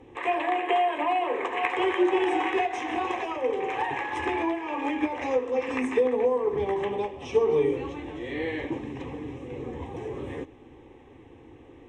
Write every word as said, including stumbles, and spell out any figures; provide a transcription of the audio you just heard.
The Hangman Hall. Thank you, Vision Deck Chicago. Stick around, we've got the Ladies in Horror panel coming up shortly. Yeah.